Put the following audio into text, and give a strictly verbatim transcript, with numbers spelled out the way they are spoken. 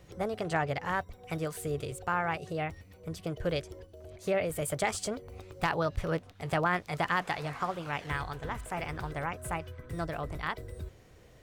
Then you can drag it up and you'll see this bar right here, and you can put it. Here is a suggestion that will put the one the app that you're holding right now on the left side, and on the right side another open app.